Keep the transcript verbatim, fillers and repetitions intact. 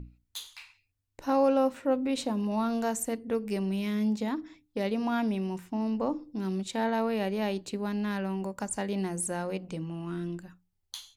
Paulo Frobisher Muwanga Ssedduge Muyanja yali mwami mufumbo nga mukyala we yali ayitibwa Nnaalongo Kasalina Zaawedde Muwanga.